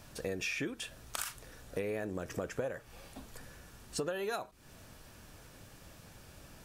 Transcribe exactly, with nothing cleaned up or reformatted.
and shoot, and much, much better. So there you go.